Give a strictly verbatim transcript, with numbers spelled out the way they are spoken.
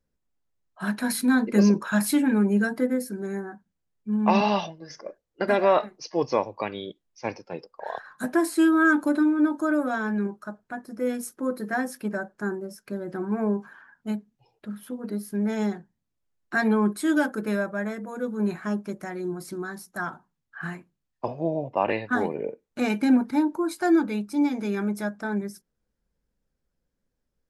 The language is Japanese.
私なんてもう結構そ、走るの苦手ですね。うん。ああ、本当ですか。なかなかスポーツは他にされてたりとかは。私は子供の頃は、あの、活発でスポーツ大好きだったんですけれども、えっと、そうですね。あの、中学ではバレーボール部に入ってたりもしました。はい。おー、バレーはい。ボール。えーでも転校したのでいちねんで辞めちゃったんです。